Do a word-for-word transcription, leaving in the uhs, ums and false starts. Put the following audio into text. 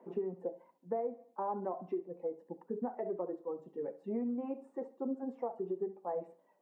opportunity. They are not duplicatable because not everybody's going to do it. So you need systems and strategies in place